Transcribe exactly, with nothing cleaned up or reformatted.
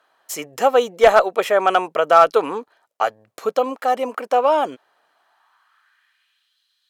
सिद्धवैद्यः उपशमनं प्रदातुम् अद्भुतं कार्यं कृतवान्।